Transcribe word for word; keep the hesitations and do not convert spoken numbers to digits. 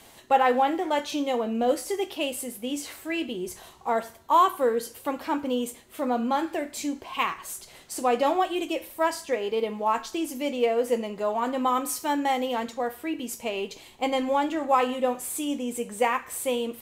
But I wanted to let you know in most of the cases, these freebies are offers from companies from a month or two past. So I don't want you to get frustrated and watch these videos and then go on to Moms Fund Money onto our freebies page and then wonder why you don't see these exact same